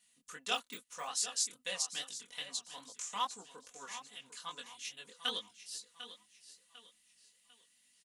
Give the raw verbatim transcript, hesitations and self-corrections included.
Productive process, the best method depends upon the proper proportion and combination of elements.